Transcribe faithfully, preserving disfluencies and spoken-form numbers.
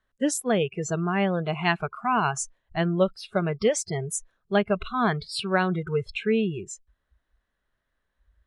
This lake is a mile and a half across and looks from a distance like a pond surrounded with trees.